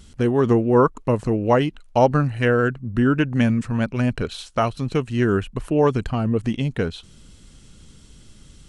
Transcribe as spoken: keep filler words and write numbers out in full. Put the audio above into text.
They were the work of the white, auburn-haired, bearded men from Atlantis, thousands of years before the time of the Incas.